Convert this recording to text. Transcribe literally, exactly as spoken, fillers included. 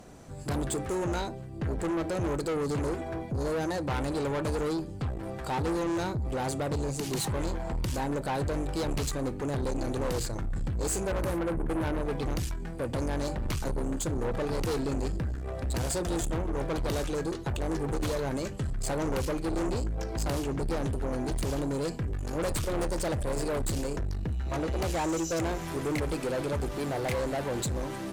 దాని చుట్టూ ఉన్న ఉప్పును మొత్తం నోటితో ఊదుండు. ఊదగానే బాగానే నిలబడ్డది రోయి. ఖాళీగా ఉన్న గ్లాస్ బాటిల్ వేసి తీసుకొని దాంట్లో కాగితానికి అంటించిన నిప్పుని వెళ్ళింది అందులో వేసాం. వేసిన తర్వాత ఏమైనా గుడ్డు నానబెట్టినాం. పెట్టంగానే అది కొంచెం లోపలికి అయితే వెళ్ళింది. చాలాసేపు చూసినాం లోపలికి వెళ్ళట్లేదు. అట్లానే గుడ్డు తీయగానే సగం లోపలికి వెళ్ళింది, సగం గుడ్డుకి అంటుకుంది. చూడండి మీరే. మూడు ఎక్స్పెరిమెంట్ అయితే చాలా క్రేజీగా వచ్చింది. పండుకున్న క్యాండిల్ పైన గుడ్డును పెట్టి గిరాగిరా తిప్పి నల్లగా ఉందాక ఉంచినాం.